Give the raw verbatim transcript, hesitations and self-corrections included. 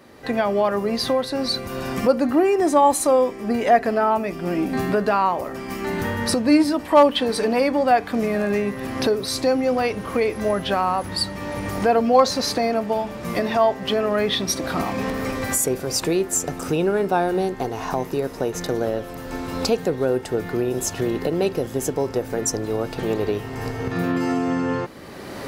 Our water resources, but the green is also the economic green, the dollar. So these approaches enable that community to stimulate and create more jobs that are more sustainable and help generations to come. Safer streets, a cleaner environment, and a healthier place to live. Take the road to a green street and make a visible difference in your community.